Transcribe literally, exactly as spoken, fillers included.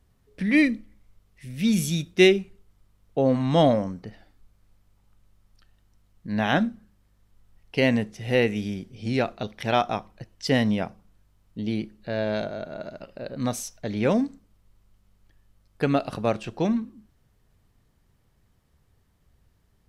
plus visité au monde. نعم، كانت هذه هي القراءة الثانية لنص اليوم. كما أخبرتكم